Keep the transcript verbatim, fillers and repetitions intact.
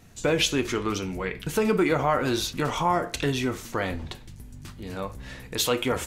especially if you're losing weight. The thing about your heart is, your heart is your friend, you know? It's like your